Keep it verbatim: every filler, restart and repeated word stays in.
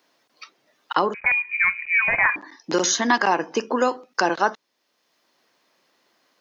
Aurten, dozenaka artikulu kargatu dituzte.